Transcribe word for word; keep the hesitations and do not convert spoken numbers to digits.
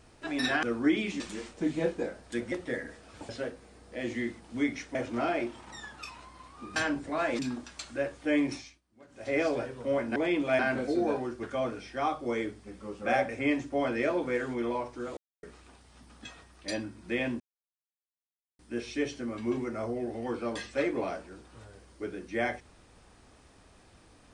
I mean, that's the reason to get there. To get there. So, as you we expressed last night, nine flight, that thing's what the hell that point nine line four was because of shock wave back to hinge point of the elevator, and we lost our elevator. And then this system of moving the whole horizontal stabilizer with the jack